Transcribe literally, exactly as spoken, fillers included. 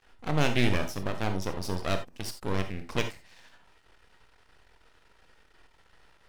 I'm going to do that, so by the time this episode's up, just go ahead and click